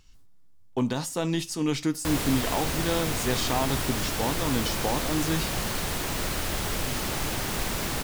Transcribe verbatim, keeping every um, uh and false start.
Und das dann nicht zu unterstützen, finde ich auch wieder sehr schade für die Sportler und den Sport an sich.